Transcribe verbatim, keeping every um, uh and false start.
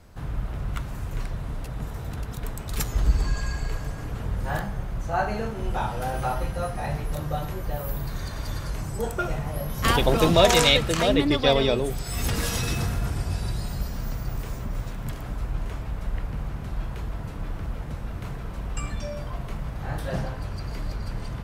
Hả? Xóa cái lúc bảo là vào cái có cái thì không bấm hết đâu. Chỉ còn tướng mới cho em, tướng mới thì chưa chơi bao giờ luôn.